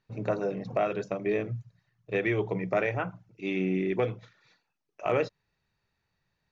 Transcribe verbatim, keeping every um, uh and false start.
en casa de mis padres también. Eh, vivo con mi pareja y bueno, a veces